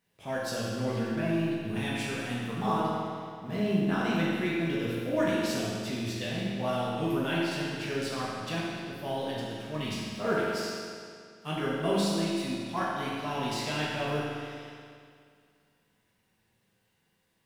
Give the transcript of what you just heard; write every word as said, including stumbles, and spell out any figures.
Parts of northern Maine, New Hampshire, and Vermont may not even creep into the forties on Tuesday, while overnight temperatures are projected to fall into the twenties and thirties. Under mostly to partly cloudy sky cover,